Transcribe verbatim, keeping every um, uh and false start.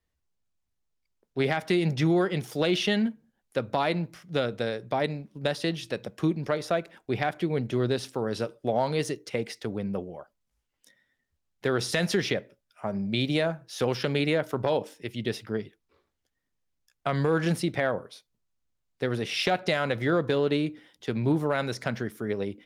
We have to endure inflation. The Biden, the, the Biden message that the Putin price hike, we have to endure this for as long as it takes to win the war. There is censorship on media, social media, for both, if you disagreed. Emergency powers. There was a shutdown of your ability to move around this country freely